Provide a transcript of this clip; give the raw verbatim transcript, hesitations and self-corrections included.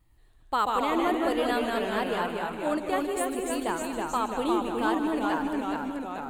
पापण्यांवर परिणाम करणाऱ्या कोणत्याही स्थितीला पापणी विकार म्हणतात.